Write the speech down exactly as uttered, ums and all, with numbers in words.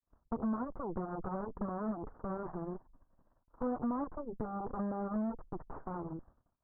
It might have been a great moment for her, for it might have been a moment of triumph.